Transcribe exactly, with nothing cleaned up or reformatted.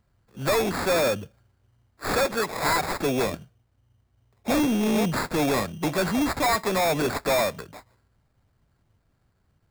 They said, Cedric has to win. He needs to win because he's talking all this garbage.